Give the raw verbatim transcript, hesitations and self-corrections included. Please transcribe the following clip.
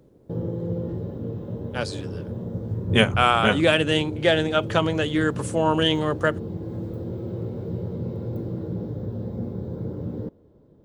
As you do. Yeah. Uh, yeah. You got anything? You got anything upcoming that you're performing or prepping?